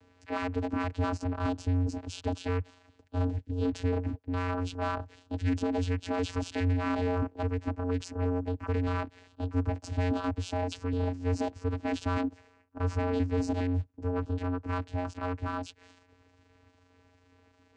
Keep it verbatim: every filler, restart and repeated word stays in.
Subscribe to the podcast on iTunes, Stitcher, and YouTube now as well. If YouTube is your choice for streaming audio, every couple of weeks we will be putting out a group of ten episodes for you to visit for the first time, or for revisiting the Working Drummer Podcast archives.